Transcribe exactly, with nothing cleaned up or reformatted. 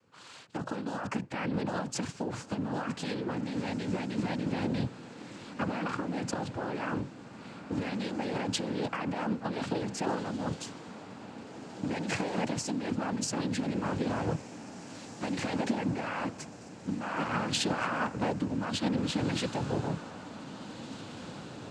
Aku mau ketemu צפוף ונורא כאילו אני ואני ואני ואני ואני אבל אנחנו מייצרות פה עולם ואני ביד שלי אדם הולך לייצר עולמות ואני חייבת לשים לב מה המסרים שאני מעבירה לו ואני חייבת לדעת מה ההרשאה והדוגמה שאני משמשת עבורו